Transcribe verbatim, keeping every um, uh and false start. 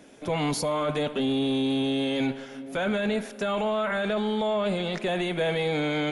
كنتم صادقين. فمن افترى على الله الكذب من